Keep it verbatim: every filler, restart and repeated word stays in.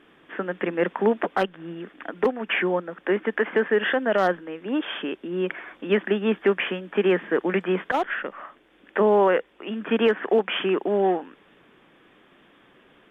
например, клуб АГИ, дом ученых. То есть это все совершенно разные вещи. И если есть общие интересы у людей старших, то интерес общий у